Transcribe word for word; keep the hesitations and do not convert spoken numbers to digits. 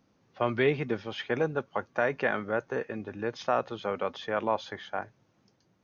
Vanwege de verschillende praktijken en wetten in de lidstaten zou dat zeer lastig zijn.